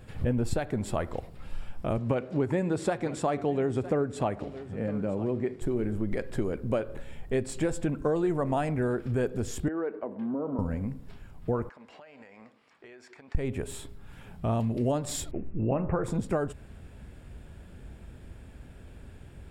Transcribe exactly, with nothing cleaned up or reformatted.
in the second cycle. Uh, but within the second cycle, there's a third cycle, and uh, we'll get to it as we get to it. But it's just an early reminder that the spirit of murmuring or complaining is contagious. Um, once one person starts